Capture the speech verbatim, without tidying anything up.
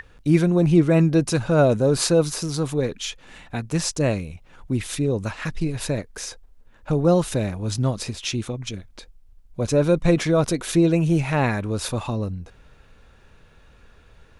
even when he rendered to her those services of which, at this day, we feel the happy effects, her welfare was not his chief object. Whatever patriotic feeling he had was for Holland.